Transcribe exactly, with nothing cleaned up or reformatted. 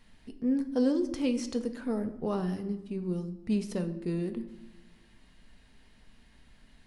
A little taste of the currant wine, if you will be so good.